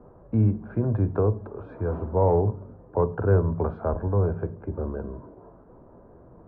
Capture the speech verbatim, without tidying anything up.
i, fins i tot, si es vol, pot reemplaçar-lo efectivament.